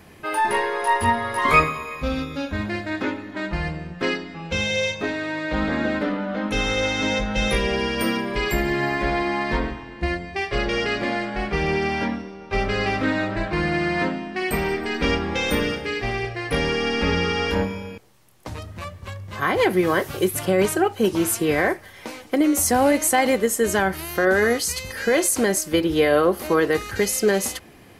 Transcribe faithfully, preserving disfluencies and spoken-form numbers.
Hi everyone, it's Carrie's Little Piggies here, and I'm so excited. This is our first Christmas video for the Christmas